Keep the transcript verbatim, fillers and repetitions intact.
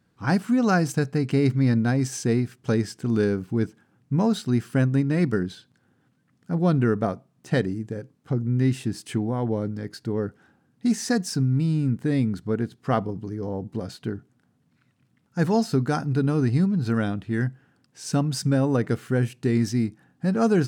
I've realized that they gave me a nice, safe place to live with mostly friendly neighbors. I wonder about Teddy, that pugnacious chihuahua next door. He said some mean things, but it's probably all bluster. I've also gotten to know the humans around here. Some smell like a fresh daisy, and others